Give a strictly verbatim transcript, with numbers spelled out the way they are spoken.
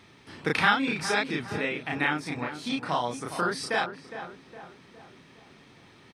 The county executive today announcing what he calls the first step